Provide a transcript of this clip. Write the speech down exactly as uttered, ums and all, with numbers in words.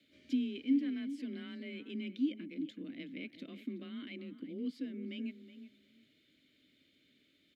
Die Internationale Energieagentur erwägt offenbar eine große Menge